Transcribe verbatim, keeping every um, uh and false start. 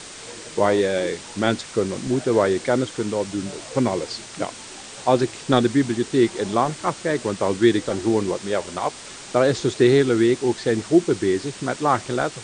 waar je mensen kunt ontmoeten, waar je kennis kunt opdoen, van alles. Ja. Als ik naar de bibliotheek in Landgraaf kijk, want daar weet ik dan gewoon wat meer vanaf, daar is dus de hele week ook zijn groepen bezig met laaggeletterd.